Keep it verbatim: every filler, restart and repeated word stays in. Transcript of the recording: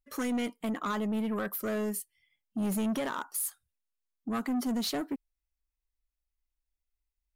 deployment and automated workflows using GitOps. Welcome to the show.